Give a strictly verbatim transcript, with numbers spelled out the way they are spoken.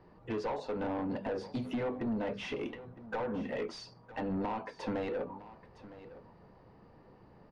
It is also known as Ethiopian nightshade, garden eggs, and mock tomato.